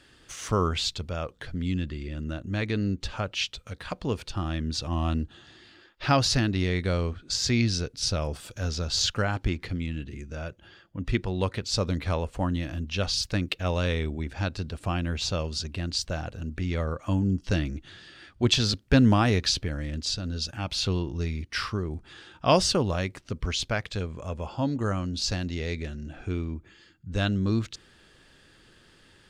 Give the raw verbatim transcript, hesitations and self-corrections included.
first about community, and that Megan touched a couple of times on how San Diego sees itself as a scrappy community, that when people look at Southern California and just think L A, we've had to define ourselves against that and be our own thing, which has been my experience and is absolutely true. I also like the perspective of a homegrown San Diegan who then moved